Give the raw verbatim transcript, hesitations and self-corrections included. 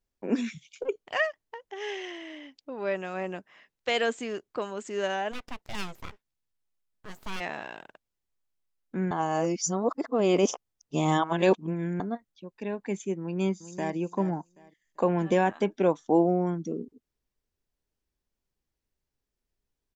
Bueno, bueno, pero si como ciudadana, ¿qué te hace? O sea, Nada, tenemos que coger es, llamémosle, mm, yo creo que sí es muy necesario como, como un debate ajá. profundo.